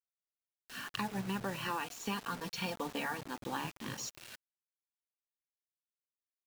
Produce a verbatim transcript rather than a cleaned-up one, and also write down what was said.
I remember how I sat on the table there in the blackness,